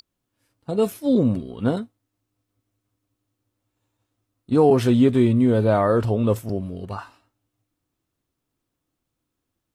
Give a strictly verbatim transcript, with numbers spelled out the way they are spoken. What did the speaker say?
他的父母呢，又是一对虐待儿童的父母吧。